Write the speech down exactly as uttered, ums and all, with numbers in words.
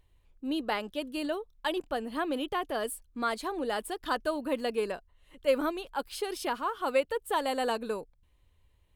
मी बँकेत गेलो आणि पंधरा मिनिटातच माझ्या मुलाचं खातं उघडलं गेलं, तेव्हा मी अक्षरशः हवेतच चालायला लागलो.